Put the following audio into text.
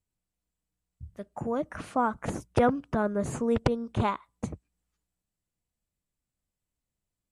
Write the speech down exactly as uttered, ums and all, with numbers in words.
The quick fox jumped on the sleeping cat.